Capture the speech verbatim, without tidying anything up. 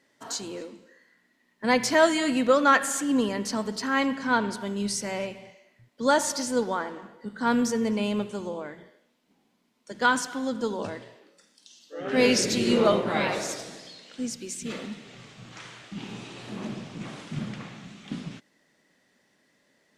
to you. And I tell you, you will not see me until the time comes when you say, blessed is the one who comes in the name of the Lord. The gospel of the Lord. Praise, Praise to you, O Christ. Please be seated.